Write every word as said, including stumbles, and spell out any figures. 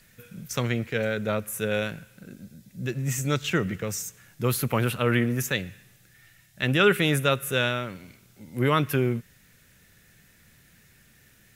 something uh, that uh, th this is not true, because those two pointers are really the same. And the other thing is that uh, we want to